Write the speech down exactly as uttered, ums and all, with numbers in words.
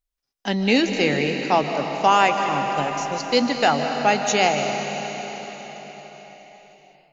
A new theory called the phi complex has been developed by J.